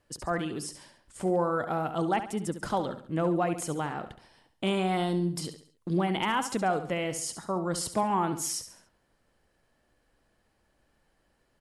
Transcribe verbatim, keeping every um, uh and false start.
party. It was for uh, electeds of color, no whites allowed. And when asked about this, her response